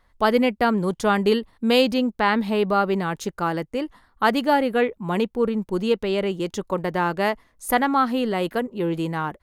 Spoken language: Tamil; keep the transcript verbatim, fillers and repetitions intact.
பதினெட்டாம் நூற்றாண்டில் மெய்டிங்கு பாம்ஹெய்பாவின் ஆட்சிக் காலத்தில் அதிகாரிகள் மணிப்பூரின் புதிய பெயரை ஏற்றுக்கொண்டதாக சனமாஹி லைகன் எழுதினார்.